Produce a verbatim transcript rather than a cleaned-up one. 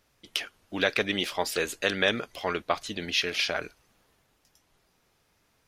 où l'Académie française elle-même prend le parti de Michel Chasles.